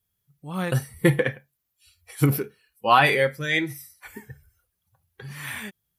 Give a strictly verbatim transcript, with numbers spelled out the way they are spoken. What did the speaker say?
What? Why airplane?